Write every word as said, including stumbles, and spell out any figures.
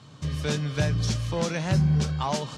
Wenn wet voor hem al